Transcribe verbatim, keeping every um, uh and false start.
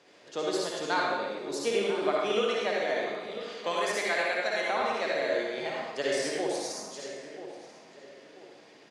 चौबीस में चुनाव होंगे, उसके लिए उनके वकीलों ने क्या तैयारी की, कांग्रेस के कार्यकर्ता नेताओं ने क्या तैयारी की है, जरा इस रिपोर्ट